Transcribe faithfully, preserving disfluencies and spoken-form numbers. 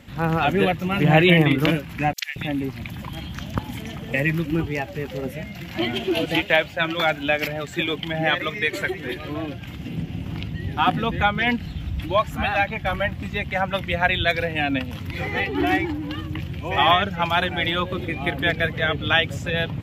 हाँ हाँ अभी वर्तमान बिहारी हैं हम लोग, बिहारी लुक में भी आते हैं थोड़ा सा उसी टाइप से हम लोग आज लग रहे हैं, उसी लुक में है, आप लोग देख सकते हैं। आप लोग कमेंट बॉक्स में जाके कमेंट कीजिए कि हम लोग बिहारी लग रहे हैं या नहीं, और हमारे वीडियो को कृपया करके आप लाइक शेयर